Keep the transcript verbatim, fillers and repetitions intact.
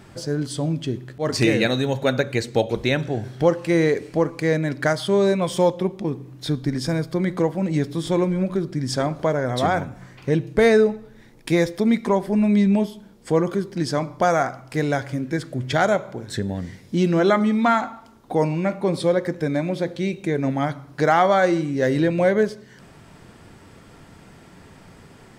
Hacer el soundcheck. Sí, ya nos dimos cuenta que es poco tiempo. Porque, porque en el caso de nosotros, pues, se utilizan estos micrófonos y estos son los mismos que se utilizaban para grabar. Sí. El pedo, que estos micrófonos mismos fueron los que se utilizaban para que la gente escuchara, pues. Simón. Y no es la misma con una consola que tenemos aquí, que nomás graba y ahí le mueves.